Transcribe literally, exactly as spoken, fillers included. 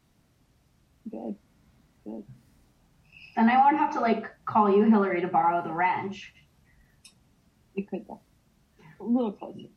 Good. Good. Then I won't have to, like, call you, Hillary, to borrow the wrench. You could, though. A little closer.